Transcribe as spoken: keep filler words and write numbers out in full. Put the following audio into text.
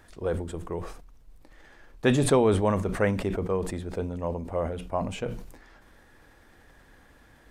levels of growth. Digital is one of the prime capabilities within the Northern Powerhouse Partnership.